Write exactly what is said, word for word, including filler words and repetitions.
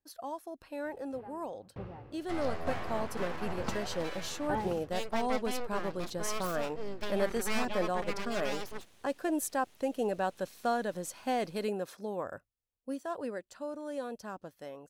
most awful parent in the world. Even though a quick call to my pediatrician assured me that all was probably just fine, and that this happened all the time, I couldn't stop thinking about the thud of his head hitting the floor. We thought we were totally on top of things,